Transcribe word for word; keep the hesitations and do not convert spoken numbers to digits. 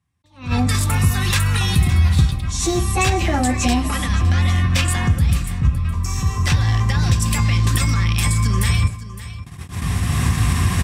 She's so gorgeous.